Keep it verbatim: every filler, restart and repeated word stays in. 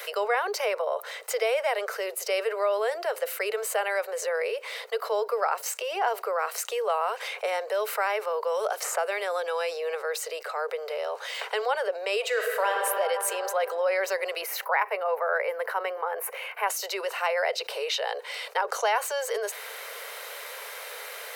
Legal Roundtable. Today that includes David Rowland of the Freedom Center of Missouri, Nicole Gorofsky of Gorofsky Law, and Bill Freivogel of Southern Illinois University Carbondale. And one of the major fronts that it seems like lawyers are going to be scrapping over in the coming months has to do with higher education. Now, classes in the